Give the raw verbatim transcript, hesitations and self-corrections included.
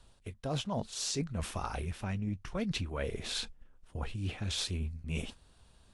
It does not signify if I knew twenty ways, for he has seen me.